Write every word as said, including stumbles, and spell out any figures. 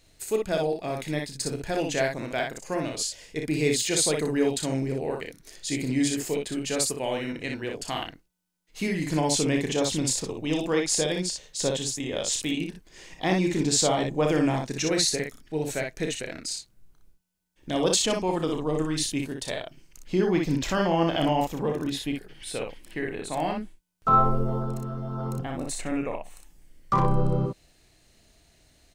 foot pedal uh, connected to the pedal jack on the back of Kronos. It behaves just like a real tone wheel organ, so you can use your foot to adjust the volume in real time. Here you can also make adjustments to the wheel brake settings, such as the uh, speed, and you can decide whether or not the joystick will affect pitch bends. Now let's jump over to the rotary speaker tab. Here we can turn on and off the rotary speaker. So here it is on, and let's turn it off.